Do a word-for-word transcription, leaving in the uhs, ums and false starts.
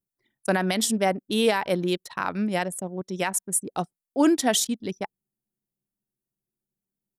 sondern Menschen werden eher erlebt haben, ja, dass der rote Jaspis sie auf unterschiedliche